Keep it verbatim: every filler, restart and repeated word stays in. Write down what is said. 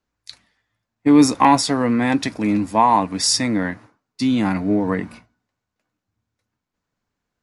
He was also romantically involved with singer Dionne Warwick.